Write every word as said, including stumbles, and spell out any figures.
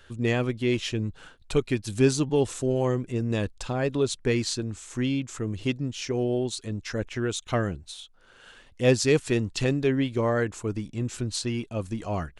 Navigation took its visible form in that tideless basin freed from hidden shoals and treacherous currents, as if in tender regard for the infancy of the art.